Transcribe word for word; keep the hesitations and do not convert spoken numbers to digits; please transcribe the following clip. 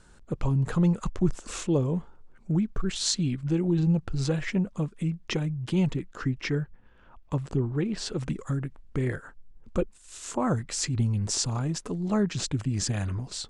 Upon coming up with the floe, we perceived that it was in the possession of a gigantic creature of the race of the Arctic bear, but far exceeding in size the largest of these animals.